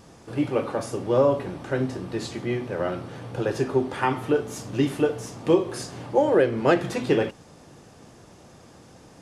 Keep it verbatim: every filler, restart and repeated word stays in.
People across the world can print and distribute their own political pamphlets, leaflets, books, or in my particular